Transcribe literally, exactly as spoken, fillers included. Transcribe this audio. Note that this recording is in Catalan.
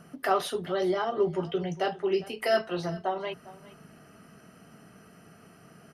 cal subratllar l'oportunitat política a presentar una